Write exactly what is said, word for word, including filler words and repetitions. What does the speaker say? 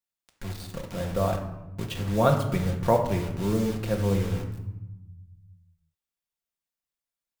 Scotland Van Dyke, which had once been the property of William Cavalier.